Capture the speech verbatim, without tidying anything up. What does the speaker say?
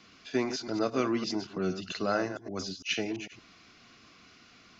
thinks another reason for the decline was a change